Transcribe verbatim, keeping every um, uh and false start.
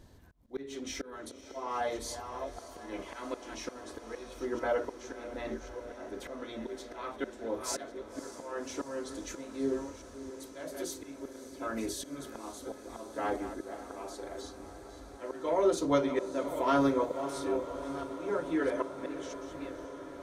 which insurance applies, determining how much insurance there is for your medical treatment, determining which doctors will accept your car insurance to treat you. It's best to speak with an attorney as soon as possible to help guide you through that process. And regardless of whether you end up filing a lawsuit, we are here to help make sure you